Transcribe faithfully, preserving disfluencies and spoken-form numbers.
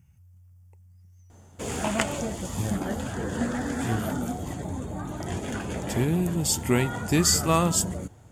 To illustrate this last